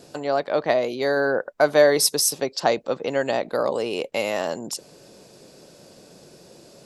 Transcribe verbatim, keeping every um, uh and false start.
and you're like, okay, you're a very specific type of internet girly, and